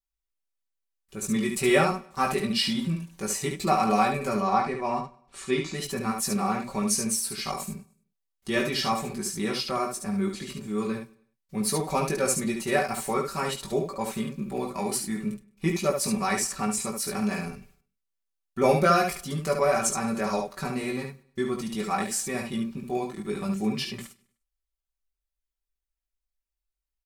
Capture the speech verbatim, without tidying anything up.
Das Militär hatte entschieden, dass Hitler allein in der Lage war, friedlich den nationalen Konsens zu schaffen, der die Schaffung des Wehrstaats ermöglichen würde, und so konnte das Militär erfolgreich Druck auf Hindenburg ausüben, Hitler zum Reichskanzler zu ernennen. Blomberg dient dabei als einer der Hauptkanäle, über die die Reichswehr Hindenburg über ihren Wunsch in